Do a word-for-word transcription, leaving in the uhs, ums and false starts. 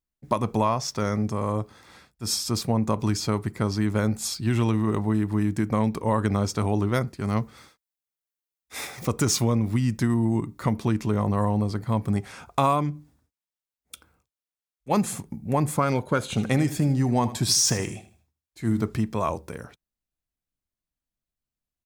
but a blast, and uh, this this one doubly so because the events, usually we, we do not organize the whole event, you know. But this one we do completely on our own as a company. Um, one f- one final question. Anything you want to say to the people out there?